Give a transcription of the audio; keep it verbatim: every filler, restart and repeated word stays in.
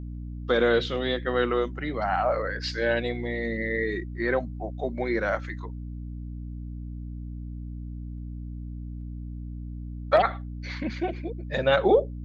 pero eso había que verlo en privado. Ese anime era un poco muy gráfico. Ah, en a, uh.